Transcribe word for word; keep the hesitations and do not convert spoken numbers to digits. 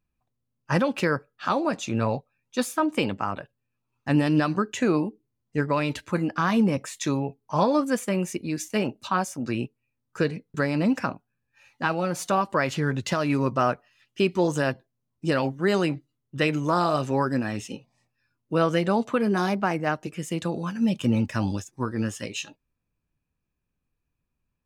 I don't care how much you know, just something about it. And then number two, you're going to put an I next to all of the things that you think possibly could bring an income. Now, I want to stop right here to tell you about people that, you know, really, they love organizing. Well, they don't put an I by that because they don't want to make an income with organization.